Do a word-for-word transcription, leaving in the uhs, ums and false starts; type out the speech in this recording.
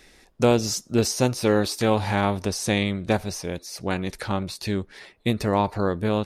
Does the sensor still have the same deficits when it comes to interoperability